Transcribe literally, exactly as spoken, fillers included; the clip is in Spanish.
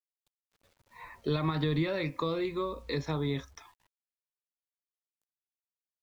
La mayoría del código es abierto.